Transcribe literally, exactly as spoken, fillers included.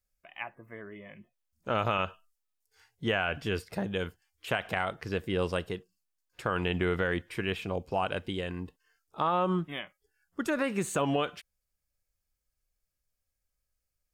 at the very end. Uh-huh. Yeah, just kind of check out because it feels like it turned into a very traditional plot at the end. Um, yeah. Which I think is somewhat...